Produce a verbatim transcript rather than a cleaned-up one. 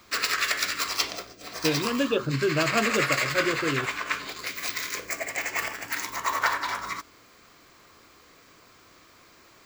对，那那个很正常，它那个早它就会有。